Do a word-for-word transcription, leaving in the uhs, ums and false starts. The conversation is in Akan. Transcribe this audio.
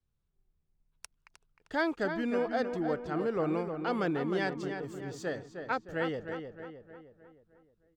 Kanka bi no adi watermelon no ama n'ani agye ɛfiri sɛ aprɛ yɛ dɛ.